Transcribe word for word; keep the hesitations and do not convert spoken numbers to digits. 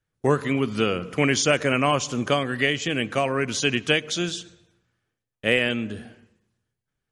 working with the twenty-second and Austin congregation in Colorado City, Texas, and